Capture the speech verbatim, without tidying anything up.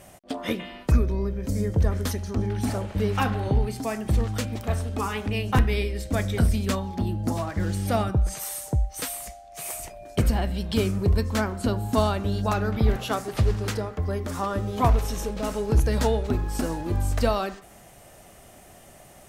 Hey, good limit fear, diamond six liters so big. I will always find them sort creepy past with my name. I made this bunch is the only water sons. It's a heavy game with the ground so funny. Water beer choppers with the duckling honey. Promises and bubble is they holding, so it's done.